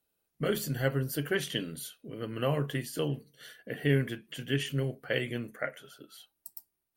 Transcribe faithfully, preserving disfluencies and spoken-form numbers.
Most inhabitants are Christians, with a minority still adhering to traditional pagan practices.